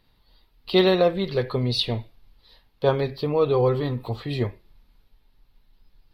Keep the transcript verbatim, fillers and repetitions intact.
Quel est l'avis de la commission ? Permettez-moi de relever une confusion.